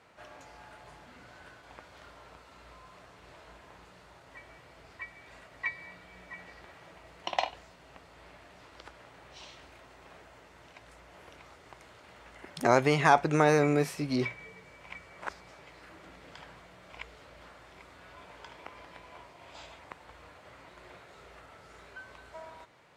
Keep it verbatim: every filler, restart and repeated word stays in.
Ela vem rápido, mas eu não vou seguir.